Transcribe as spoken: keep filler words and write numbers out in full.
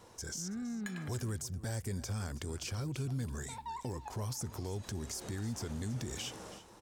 Mm. Whether it's back in time to a childhood memory or across the globe to experience a new dish,